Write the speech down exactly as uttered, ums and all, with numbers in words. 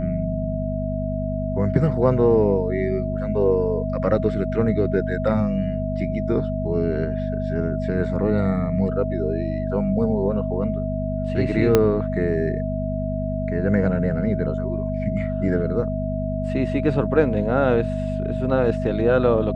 Como empiezan jugando y usando aparatos electrónicos desde tan chiquitos, pues se, se desarrollan muy rápido y son muy muy buenos jugando. Sí, Hay sí. críos que, que ya me ganarían a mí, te lo aseguro. Y de verdad. Sí, sí que sorprenden, ¿ah? Es, es una bestialidad lo, lo